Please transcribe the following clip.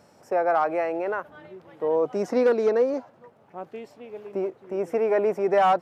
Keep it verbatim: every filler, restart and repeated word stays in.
से अगर आगे आएंगे ना तो तीसरी गली है ना ये? हाँ तीसरी गली। ती, तीसरी गली सीधे आज